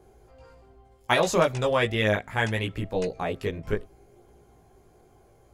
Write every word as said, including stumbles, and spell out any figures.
I also have no idea how many people I can put